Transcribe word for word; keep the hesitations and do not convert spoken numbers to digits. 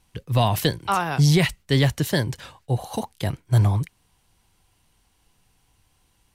var fint. Ah, ja. Jätte, jättefint. Och chocken när någon